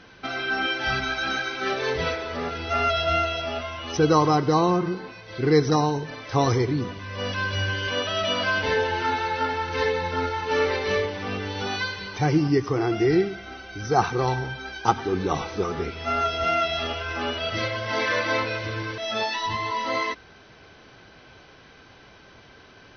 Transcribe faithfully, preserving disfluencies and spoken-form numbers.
صدابردار رضا طاهری. تهیه کننده زهرا عبدالله زاده.